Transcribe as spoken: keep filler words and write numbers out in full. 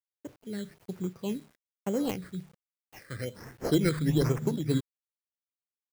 Leuk publikum. Hallo Janki. Schön, dass du dich an das Publikum